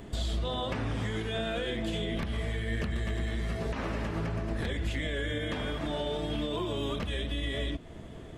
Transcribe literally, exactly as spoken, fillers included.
Hekim oğlu dedin